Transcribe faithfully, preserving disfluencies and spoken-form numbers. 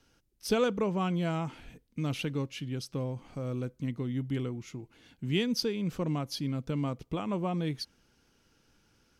celebrowania naszego trzydziestoletniego jubileuszu. Więcej informacji na temat planowanych